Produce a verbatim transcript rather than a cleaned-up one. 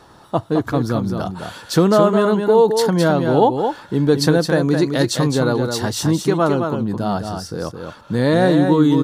감사합니다. 감사합니다. 전화하면 꼭 참여하고 임백천의 백뮤직 애청자라고 자신 있게 말할 겁니다 하셨어요. 네, 육오일